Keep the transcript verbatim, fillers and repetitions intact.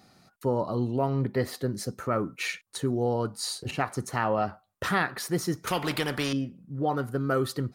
for a long-distance approach towards the Shatter Tower. Pax, this is probably going to be one of the most